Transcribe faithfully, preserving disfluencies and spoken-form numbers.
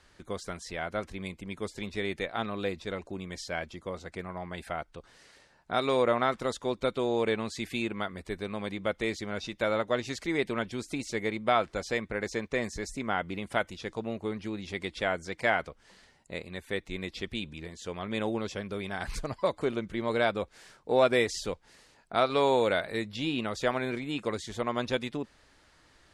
costanziata, altrimenti mi costringerete a non leggere alcuni messaggi, cosa che non ho mai fatto. Allora, un altro ascoltatore, non si firma, mettete il nome di battesimo e la città dalla quale ci scrivete, una giustizia che ribalta sempre le sentenze stimabili, infatti c'è comunque un giudice che ci ha azzeccato. È in effetti ineccepibile, insomma, almeno uno ci ha indovinato, no? Quello in primo grado o adesso. Allora, eh, Gino, siamo nel ridicolo, si sono mangiati tutti.